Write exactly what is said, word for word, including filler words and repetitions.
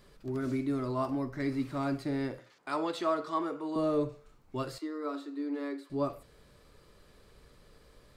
We're going to be doing a lot more crazy content. I want y'all to comment below what cereal I should do next, what